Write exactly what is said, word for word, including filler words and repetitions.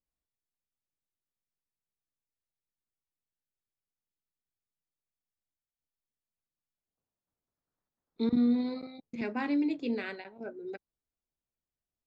อืมแถวบ้านนี่ไม่ได้กินนานแล้วเพราะแบบมัน